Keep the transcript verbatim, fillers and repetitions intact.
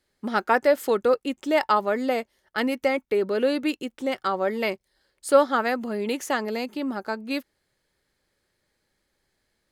म्हाका ते फोटो इतले आवडले आनी तें टेबलूय बी इतलें आवडलें सो हांवें भयणीक सांगलें की म्हाका गिफ्ट